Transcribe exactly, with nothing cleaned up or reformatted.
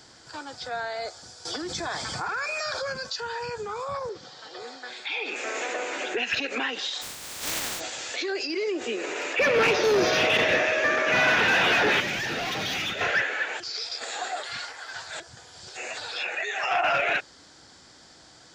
I'm gonna try it. You try it. I'm not gonna try it, no. Hey, let's get mice. He'll eat anything. Get mice.